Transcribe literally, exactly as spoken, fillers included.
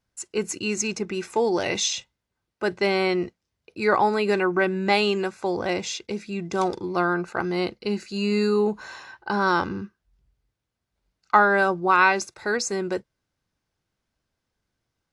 it's easy to be foolish, but then you're only going to remain foolish if you don't learn from it. If you um, are a wise person, but